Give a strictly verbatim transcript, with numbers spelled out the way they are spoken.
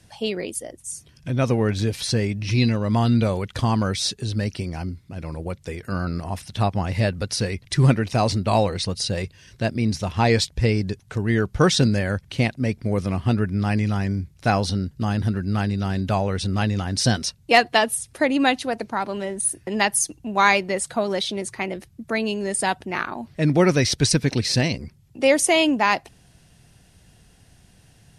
pay raises. In other words, if, say, Gina Raimondo at Commerce is making, I'm, I don't know what they earn off the top of my head, but say two hundred thousand dollars, let's say, that means the highest paid career person there can't make more than one hundred ninety-nine thousand nine hundred ninety-nine dollars and ninety-nine cents. Yep, that's pretty much what the problem is. And that's why this coalition is kind of bringing this up now. And what are they specifically saying? They're saying that